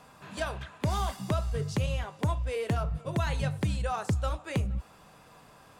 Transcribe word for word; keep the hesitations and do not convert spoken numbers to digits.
Yo, pump up the jam, pump it up while your feet are stumping.